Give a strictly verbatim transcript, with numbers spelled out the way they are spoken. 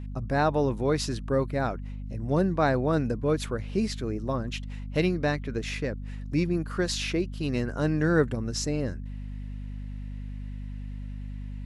A babel of voices broke out, and one by one the boats were hastily launched, heading back to the ship, leaving Chris shaking and unnerved on the sand.